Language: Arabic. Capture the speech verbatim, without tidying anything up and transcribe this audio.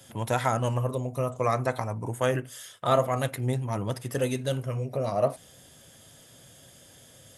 متاحة. أنا النهاردة ممكن أدخل عندك على البروفايل، أعرف عنك كمية معلومات كتيرة جدا كان ممكن أعرفها.